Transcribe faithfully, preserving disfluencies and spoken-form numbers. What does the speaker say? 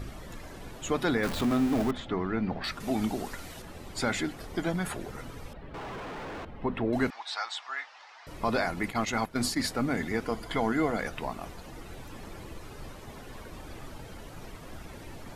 Så att det lät som en något större norsk bondgård. Särskilt det där med fåren. På tåget mot Salisbury hade Albie kanske haft en sista möjlighet att klargöra ett och annat.